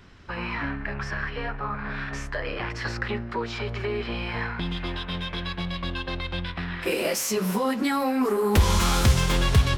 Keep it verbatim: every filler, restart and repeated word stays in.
Я, как за хлебом, стоять у скрипучей двери. Я сегодня умру.